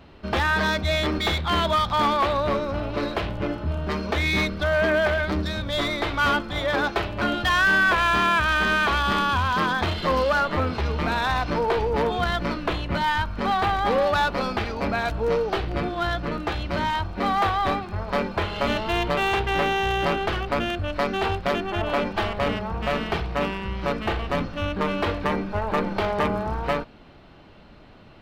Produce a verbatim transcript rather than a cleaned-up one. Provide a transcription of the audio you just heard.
Can again be our own. Return to me, my dear, and I oh, welcome you back home. Welcome me back home. Oh, welcome you back home. Welcome me back home.